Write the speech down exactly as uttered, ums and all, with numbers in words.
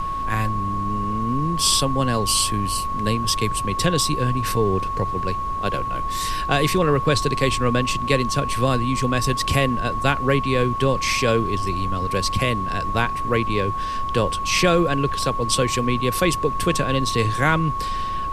and someone else whose name escapes me. Tennessee Ernie Ford, probably. I don't know. Uh, if you want to request dedication or a mention, get in touch via the usual methods. Ken at that radio dot show is the email address. Ken at that radio dot show, and look us up on social media, Facebook, Twitter and Instagram.